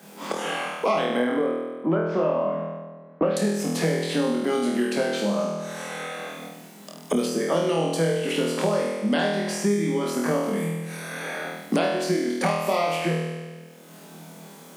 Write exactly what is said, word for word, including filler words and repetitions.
All right, man, look, let's, uh, let's hit some text here on the Guns of Gear text line. Let's see, unknown texter says, Clay, Magic City was the company. Magic City is top five strip